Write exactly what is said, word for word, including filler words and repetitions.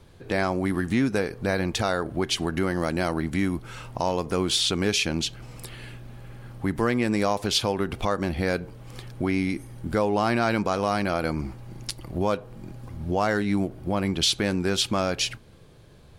Down, we review that, that entire, which we're doing right now, review all of those submissions. We bring in the office holder, department head. We go line item by line item. What, why are you wanting to spend this much?